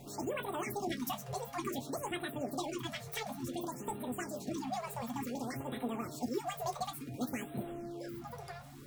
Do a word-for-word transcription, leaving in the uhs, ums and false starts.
If you want to get along with church, this is our culture. This is a podcast for you. Today we're going to talk about kindness, empathy, sympathy, and solitude. We're going to hear real life stories that goes on making lots of impact in their world. If you want to make a difference, next slide.